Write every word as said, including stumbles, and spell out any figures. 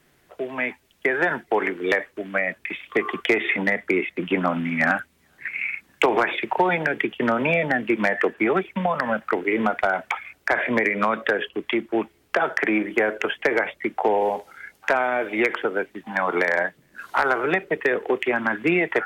πούμε και δεν πολύ βλέπουμε τις θετικές συνέπειες στην κοινωνία. Το βασικό είναι ότι η κοινωνία είναι αντιμέτωπη όχι μόνο με προβλήματα καθημερινότητας του τύπου τα ακρίβεια, το στεγαστικό, τα διέξοδα της νεολαίας, αλλά βλέπετε ότι αναδύεται